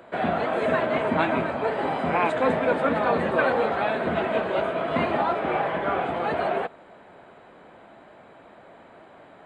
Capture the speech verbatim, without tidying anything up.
Das kostet wieder fünftausend Euro.